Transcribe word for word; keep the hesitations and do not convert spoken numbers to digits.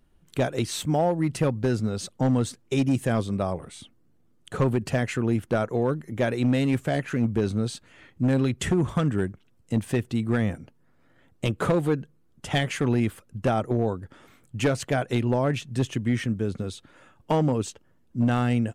got a small retail business almost eighty thousand dollars. covid tax relief dot org got a manufacturing business nearly two hundred fifty grand. And covid tax relief dot org just got a large distribution business almost nine